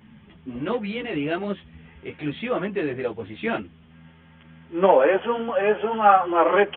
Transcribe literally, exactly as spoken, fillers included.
no viene, digamos, exclusivamente desde la oposición. No, es, un, es una, una red